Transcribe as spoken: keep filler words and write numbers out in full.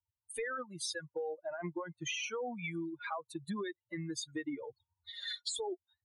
fairly simple, and I'm going to show you how to do it in this video. So